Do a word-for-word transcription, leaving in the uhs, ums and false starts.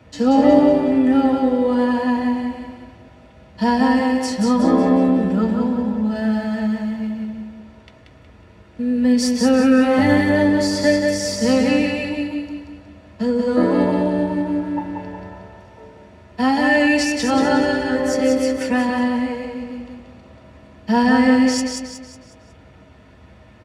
Don't know why, I don't know why. Mister Anderson, say hello. I started to cry. I